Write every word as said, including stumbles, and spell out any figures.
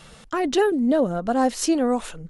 I don't know her, but I've seen her often.